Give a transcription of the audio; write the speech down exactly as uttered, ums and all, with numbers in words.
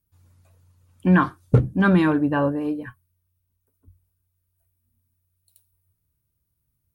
no, no me he olvidado de ella.